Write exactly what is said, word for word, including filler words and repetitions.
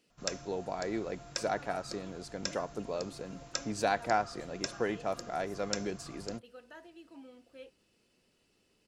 like blow by you. Like Zach Cassian is gonna drop the gloves, and he's Zach Cassian. Like he's a pretty tough guy. He's having a good season.